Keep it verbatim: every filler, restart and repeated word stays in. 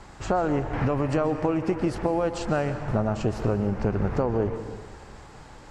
Zapraszali do Wydziału Polityki Społecznej na naszej stronie internetowej.